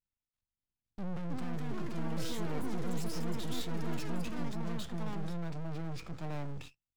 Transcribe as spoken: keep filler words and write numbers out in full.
Inventar a catalogació e redistribució dels bens culturals com a patrimoni religiosos catalans.